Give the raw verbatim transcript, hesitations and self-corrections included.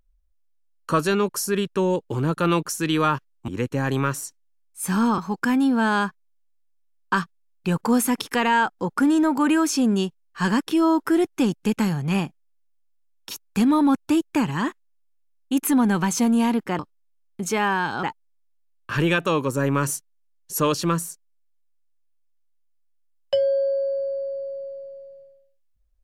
風邪の薬とお腹の薬は入れてあります。そう、他には、あ、旅行先からお国のご両親にはがきを送るって言ってたよね。切手も持って行ったら？いつもの場所にあるから。じゃあ。ありがとうございます。そうします。